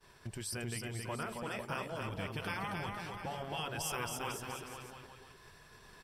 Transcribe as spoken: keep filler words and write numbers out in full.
توش زندگی میکنن خونه امان بوده که قرار بود با عنوان سرمایه